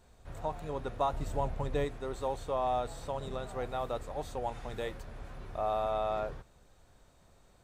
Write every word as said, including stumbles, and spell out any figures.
Talking about the Batis one point eight, there's also a Sony lens right now that's also one point eight. Uh,